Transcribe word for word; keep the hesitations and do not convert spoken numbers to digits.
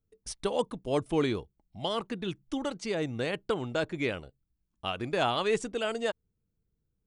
Stock portfolio മാർക്കറ്റിൽ തുടർച്ചയായി നേട്ടം ഉണ്ടാക്കുകയാണ്, അതിന്റെ ആവേശത്തിലാണ് ഞാൻ.